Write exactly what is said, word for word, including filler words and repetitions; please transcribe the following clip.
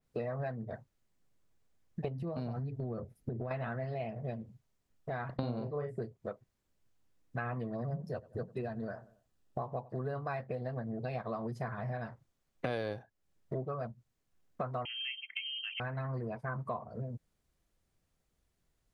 แล้วกันแบบเป็นช่วงตอนที่อืมกูแบบฝึกว่ายน้ำแรกๆเพื่อนจ้ะอืกูก็ไปมฝึกแบบนานอยู่นะเกือบเกือบเดือนอยู่อะพอพอกูเริ่มว่ายเป็นแล้วเหมือนกูก็อยากลองวิชาใช่ไหมเออกูก็แบบตอนตอนมานั่งเรือข้ามเกาะเพื่อน